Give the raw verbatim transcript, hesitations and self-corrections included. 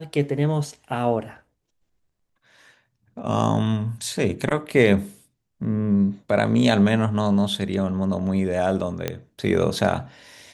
que tenemos ahora. Um, sí, creo que mm, para mí al menos no, no sería un mundo muy ideal donde, sí, o sea.